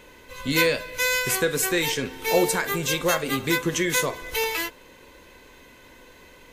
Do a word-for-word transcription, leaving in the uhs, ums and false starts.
Yeah, it's Devastation. Old Tack D J Gravity, big producer.